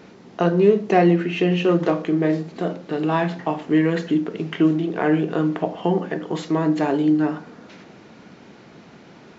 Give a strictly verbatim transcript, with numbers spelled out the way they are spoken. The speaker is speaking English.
A New television Show documented The Lives of various People including Irene Ng Phek Hoong and Osman Zailani